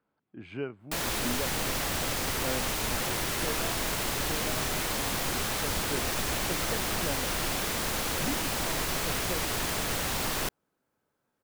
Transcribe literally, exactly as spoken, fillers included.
Je vous laisse.